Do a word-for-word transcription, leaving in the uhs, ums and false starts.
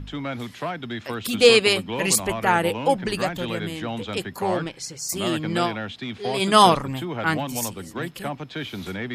chi deve rispettare obbligatoriamente e come, se sì, no, le norme antisismiche.